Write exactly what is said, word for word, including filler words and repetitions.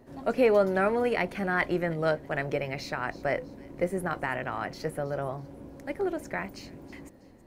Okay, well, normally I cannot even look when I'm getting a shot, but this is not bad at all. It's just a little, like a little scratch.